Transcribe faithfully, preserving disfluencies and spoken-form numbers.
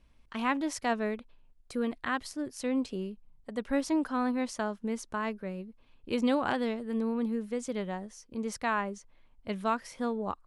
I have discovered, to an absolute certainty, that the person calling herself Miss Bygrave is no other than the woman who visited us, in disguise, at Vauxhall Walk.